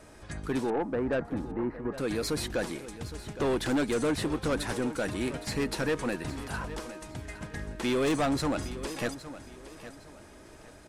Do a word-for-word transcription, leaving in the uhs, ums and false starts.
그리고 매일 아침 네 시부터 여섯 시까지 또 저녁 여덟 시부터 자정까지 세 차례 보내드립니다. 비오에이 방송은 개...